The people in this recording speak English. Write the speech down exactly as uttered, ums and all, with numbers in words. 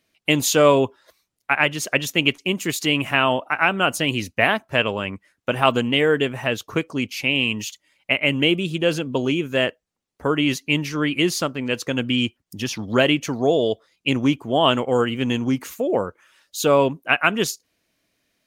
And so I just I just think it's interesting how I'm not saying he's backpedaling, but how the narrative has quickly changed. And maybe he doesn't believe that Purdy's injury is something that's going to be just ready to roll in week one or even in week four. So I'm just